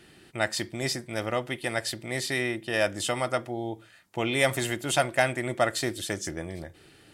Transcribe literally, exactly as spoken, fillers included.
να ξυπνήσει την Ευρώπη και να ξυπνήσει και αντισώματα που πολλοί αμφισβητούσαν καν την ύπαρξή τους, έτσι δεν είναι?